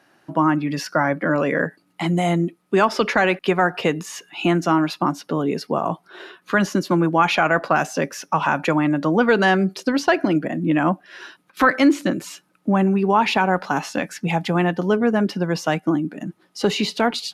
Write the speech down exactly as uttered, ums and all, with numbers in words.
bond you described earlier. And then we also try to give our kids hands-on responsibility as well. For instance, when we wash out our plastics, I'll have Joanna deliver them to the recycling bin, you know. For instance, when we wash out our plastics, we have Joanna deliver them to the recycling bin. So she starts